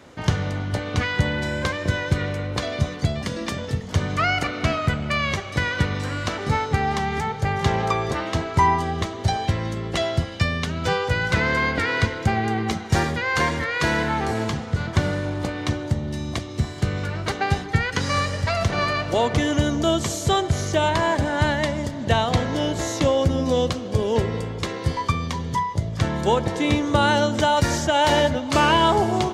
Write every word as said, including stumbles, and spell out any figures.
Walking in the sunshine down the shoulder of the road, fourteen miles outside of my home.